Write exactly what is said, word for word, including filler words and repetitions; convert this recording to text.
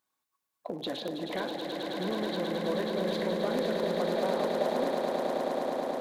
Com ja s'ha indicat, només el moment de les campanes acompanarà el poble